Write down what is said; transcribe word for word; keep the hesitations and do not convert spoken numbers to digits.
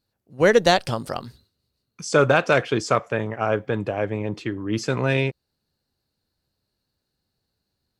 Where did that come from? So that's actually something I've been diving into recently.